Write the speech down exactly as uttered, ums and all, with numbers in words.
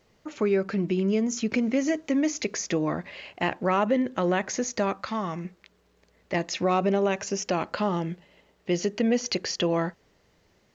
For your convenience, you can visit the Mystic Store at robin alexis dot com. That's robin alexis dot com. Visit the Mystic Store.